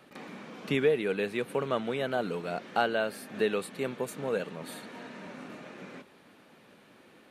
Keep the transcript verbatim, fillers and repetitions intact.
Tiberio les dio forma muy análoga a las de los tiempos modernos.